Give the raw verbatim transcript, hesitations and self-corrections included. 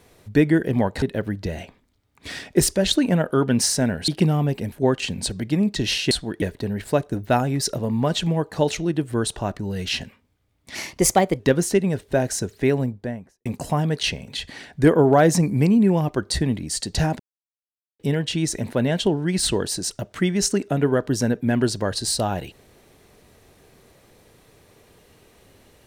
bigger and more complicated every day. Especially in our urban centers, economic and fortunes are beginning to shift and reflect the values of a much more culturally diverse population. Despite the devastating effects of failing banks and climate change, there are rising many new opportunities to tap energies and financial resources of previously underrepresented members of our society.